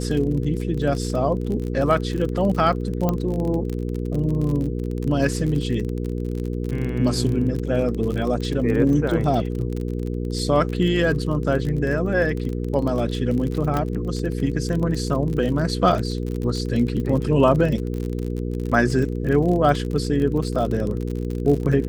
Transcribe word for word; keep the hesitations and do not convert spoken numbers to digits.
ser um rifle de assalto, ela atira tão rápido quanto um, uma S M G, hum, uma submetralhadora. Ela atira muito rápido. Só que a desvantagem dela é que, como ela atira muito rápido, você fica sem munição bem mais fácil. Você tem que controlar bem. Mas eu acho que você ia gostar dela. Pouco